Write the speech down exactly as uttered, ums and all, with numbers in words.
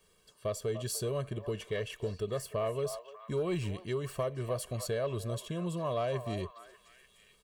Faço a edição aqui do podcast Contando as Favas. E hoje, eu e Fábio Vasconcelos, nós tínhamos uma live